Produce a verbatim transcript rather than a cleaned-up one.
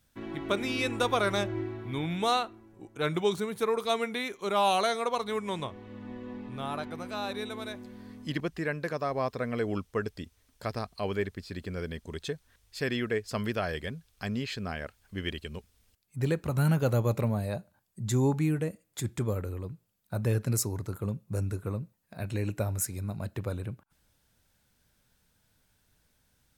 ഇപ്പൊ നീ എന്താ പറയണേ? നുമ്മ രണ്ടു ബോക്സ് മിച്ചർ കൊടുക്കാൻ വേണ്ടി ഒരാളെ അങ്ങോട്ട് പറഞ്ഞു വിടണമെന്നാ? നടക്കുന്ന കാര്യമല്ല മോനെ. ഇരുപത്തിരണ്ട് കഥാപാത്രങ്ങളെ ഉൾപ്പെടുത്തി കഥ അവതരിപ്പിച്ചിരിക്കുന്നതിനെക്കുറിച്ച് ശരിയുടെ സംവിധായകൻ അനീഷ് നായർ വിവരിക്കുന്നു. ഇതിലെ പ്രധാന കഥാപാത്രമായ ജോബിയുടെ ചുറ്റുപാടുകളും അദ്ദേഹത്തിൻ്റെ സുഹൃത്തുക്കളും ബന്ധുക്കളും അഡ്ലയിൽ താമസിക്കുന്ന മറ്റു പലരും